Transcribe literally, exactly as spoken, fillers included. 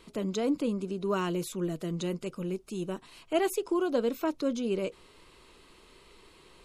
tangente individuale sulla tangente collettiva, era sicuro d'aver fatto agire